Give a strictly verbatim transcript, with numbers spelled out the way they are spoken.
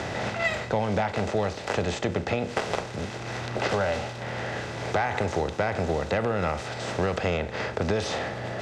going back and forth to the stupid paint tray. Back and forth, back and forth, never enough. It's a real pain. But this